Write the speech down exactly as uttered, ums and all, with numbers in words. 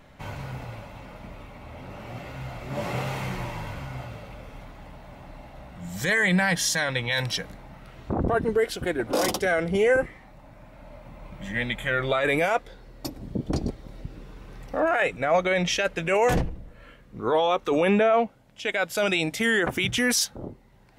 Very nice sounding engine. Parking brakes located right down here. Your indicator lighting up. Alright, now I'll go ahead and shut the door, roll up the window, check out some of the interior features.